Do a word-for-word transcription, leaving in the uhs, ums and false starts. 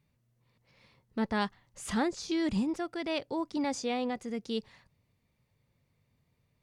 またさん週連続で大きな試合が続き、